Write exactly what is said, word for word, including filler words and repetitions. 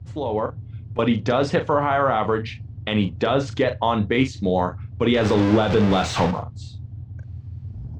slower, but he does hit for a higher average, and he does get on base more, but he has eleven less home runs.